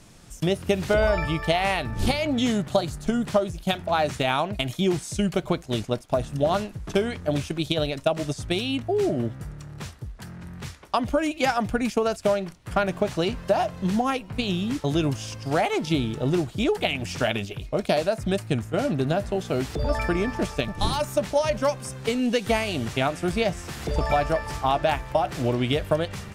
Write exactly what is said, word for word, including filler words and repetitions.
Smith confirmed you can. Can you place two cozy campfires down and heal super quickly? Let's place one, two, and we should be healing at double the speed. Ooh. I'm pretty, yeah, I'm pretty sure that's going kind of quickly. That might be a little strategy, a little heal game strategy. Okay, that's myth confirmed, and that's also, that's pretty interesting. Are supply drops in the game? The answer is yes. Supply drops are back, but what do we get from it?